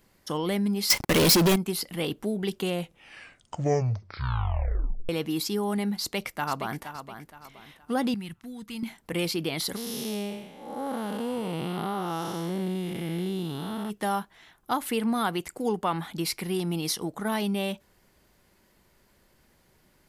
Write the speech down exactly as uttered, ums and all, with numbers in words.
Solemnis presidentis rei publicae quam televisionem spectabant. Vladimir Putin, presidens affirmavit culpam discriminis Ukrainae